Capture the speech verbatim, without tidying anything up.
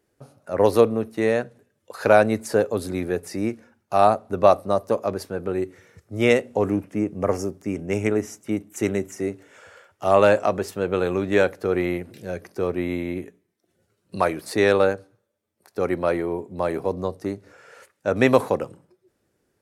rozhodnutí chránit se od zlých věcí a dbát na to, aby jsme byli neodutí, mrzutí, nihilisti, cynici, ale aby jsme byli ľudia, ktorí, ktorí mají cíle, ktorí mají, mají hodnoty. Mimochodom,